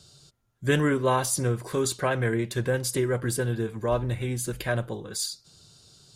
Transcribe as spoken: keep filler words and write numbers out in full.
Vinroot lost in a close primary to then State Representative Robin Hayes of Kannapolis.